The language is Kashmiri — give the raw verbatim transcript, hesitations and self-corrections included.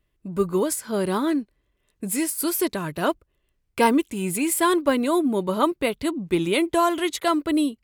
بہٕ گوس حٲران ز سُہ سٹارٹ اپ کمہِ تیزی سان بنیوو مبہم پیٹھٕ بلین ڈالرٕچ کمپنی۔